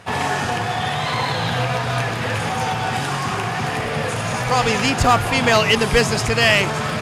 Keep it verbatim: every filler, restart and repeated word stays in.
Probably the top female in the business today.